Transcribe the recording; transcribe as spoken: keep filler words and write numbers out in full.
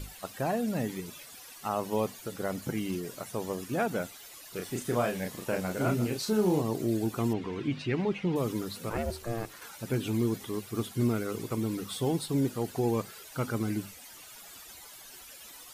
локальная вещь, а вот гран-при особого взгляда, то есть фестивальная крутая награда. Венеция у Волконогова. И тема очень важная, старинская. Опять же, мы вот вспоминали «Утомленных солнцем» Михалкова, как она любит